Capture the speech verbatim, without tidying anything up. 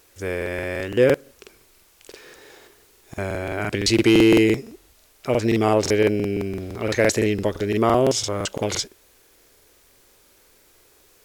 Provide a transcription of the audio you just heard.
de llep. Eh, en principi, els animals eren... les cases tenien pocs animals, els quals